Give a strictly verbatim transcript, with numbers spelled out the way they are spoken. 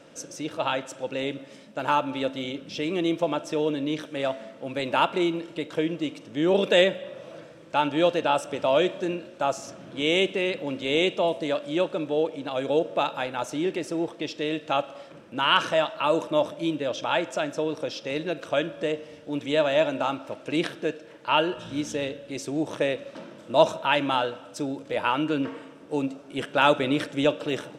Sicherheitsproblem. Dann haben wir die Schengen-Informationen nicht mehr. Und wenn Dublin gekündigt würde, dann würde das bedeuten, dass jede und jeder, der irgendwo in Europa ein Asylgesuch gestellt hat, nachher auch noch in der Schweiz ein solches stellen könnte. Und wir wären dann verpflichtet, all diese Gesuche noch einmal zu behandeln. Und ich glaube nicht wirklich,